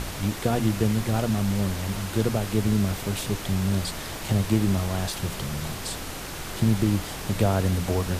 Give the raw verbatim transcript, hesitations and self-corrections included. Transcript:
You, God, you've been the God of my morning. I'm good about giving you my first fifteen minutes. Can I give you my last fifteen minutes? Can you be the God in the boardroom